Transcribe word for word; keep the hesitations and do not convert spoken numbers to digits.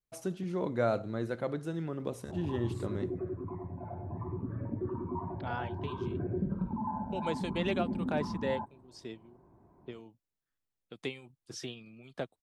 bastante jogado, mas acaba desanimando bastante gente também. Ah, entendi. Pô, mas foi bem legal trocar essa ideia com você, viu? Eu, eu tenho, assim, muita